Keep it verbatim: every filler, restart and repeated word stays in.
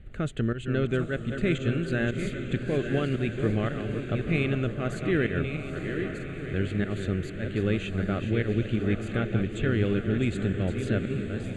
Customers know their reputations as, to quote one leaked remark, a pain in the posterior. There's now some speculation about where WikiLeaks got the material it released in Vault seven.